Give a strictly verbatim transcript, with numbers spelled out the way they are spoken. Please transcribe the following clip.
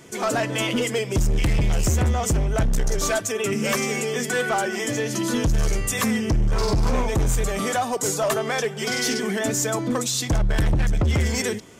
All like that, it made me scared. I sell off some luck, took a shot to the head. It's been five years and she shit on the titty. No, nigga said a hit, I hope it's automatic. She do hair and sell perks, she got bad habits. Need a